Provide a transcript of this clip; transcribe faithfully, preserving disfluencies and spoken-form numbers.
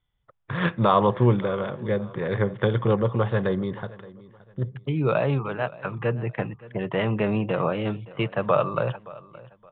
ده على طول ده بقى بجد يعني، بالتالي كنا بناكل واحنا نايمين حتى. ايوه ايوه، لا بجد كانت كانت ايام جميله، وايام تيتا بقى الله يرحمها.